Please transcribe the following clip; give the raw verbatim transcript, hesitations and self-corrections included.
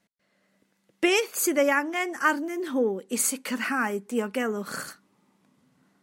Beth sydd ei angen arnyn nhw i sicrhau diogelwch?